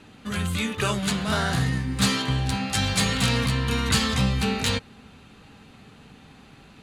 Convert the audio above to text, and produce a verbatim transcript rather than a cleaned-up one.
If you don't mind.